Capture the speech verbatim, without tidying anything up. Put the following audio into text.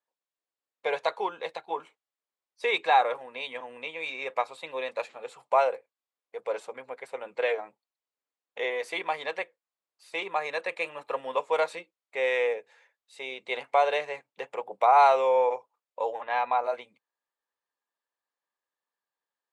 Pero está cool, está cool. Sí, claro, es un niño, es un niño y de paso sin orientación de sus padres, que por eso mismo es que se lo entregan. Eh, sí, imagínate, sí, imagínate que en nuestro mundo fuera así, que si tienes padres des- despreocupados o una mala lin-